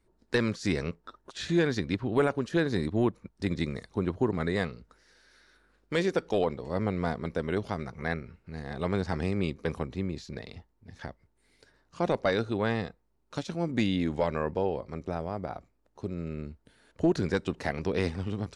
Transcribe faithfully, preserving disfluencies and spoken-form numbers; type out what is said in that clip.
เต็มเสียงเชื่อในสิ่งที่พูดเวลาคุณเชื่อในสิ่งที่พูดจริงๆเนี่ยคุณจะพูดออกมาได้อย่างไม่ใช่ตะโกนแต่ว่ามันมามันเต็มไปด้วยความหนักแน่นนะฮะแล้วมันจะทำให้มีเป็นคนที่มีเสน่ห์นะครับข้อต่อไปก็คือว่าเขาใช้คำว่า be vulnerable อ่ะมันแปลว่าแบบคุณพูดถึงจากจุดแข็งตัวเองแล้วรู้สึกว่า